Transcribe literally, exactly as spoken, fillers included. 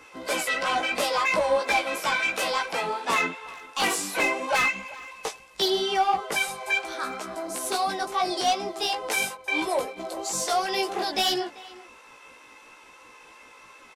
Il signor della coda non sa che la coda è sua. Io ah, sono caliente, molto, sono imprudente.